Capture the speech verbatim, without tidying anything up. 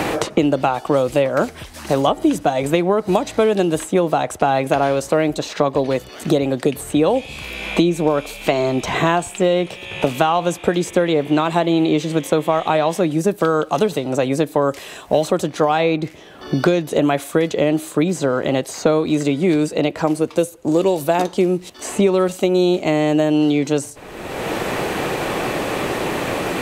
in the back row there. I love these bags. They work much better than the Sealvax bags that I was starting to struggle with getting a good seal. These work fantastic. The valve is pretty sturdy. I've not had any issues with so far. I also use it for other things. I use it for all sorts of dried goods in my fridge and freezer, and it's so easy to use. And it comes with this little vacuum sealer thingy, and then you just